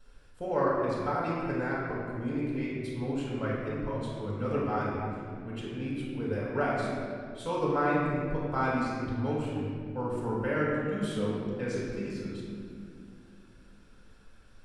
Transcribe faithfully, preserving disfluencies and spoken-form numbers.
four. His body cannot but communicate its motion by impulse to another body, which it meets with at rest, so the mind can put bodies into motion, or forbear to do so, as it pleases.